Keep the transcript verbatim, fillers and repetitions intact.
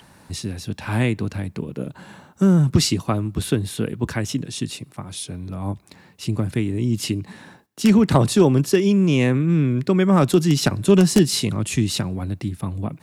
实在是太多太多的嗯，不喜欢、不顺遂、不开心的事情发生了哦。新冠肺炎的疫情几乎导致我们这一年嗯都没办法做自己想做的事情，去想玩的地方玩。